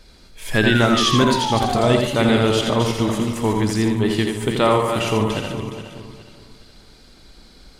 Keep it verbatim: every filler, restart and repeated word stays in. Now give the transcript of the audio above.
Ferdinand Schmidt noch drei kleinere Staustufen vorgesehen, welche Füttau verschont hätten.